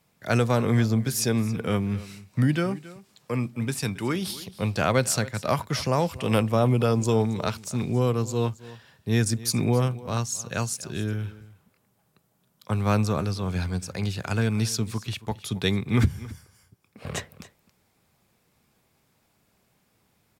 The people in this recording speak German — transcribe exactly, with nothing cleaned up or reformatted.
Alle waren irgendwie so ein bisschen ähm, müde und ein bisschen durch und der Arbeitstag hat auch geschlaucht und dann waren wir dann so um achtzehn Uhr oder so, nee, siebzehn Uhr war es erst äh, und waren so alle so, wir haben jetzt eigentlich alle nicht so wirklich Bock zu denken.